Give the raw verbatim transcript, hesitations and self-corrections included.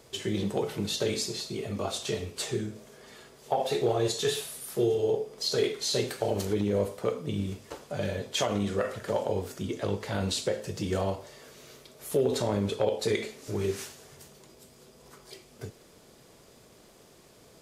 It's imported from the States. This is the M bus Gen two. Optic wise, just for the sake of video, I've put the uh, Chinese replica of the Elcan Spectre D R, four times optic with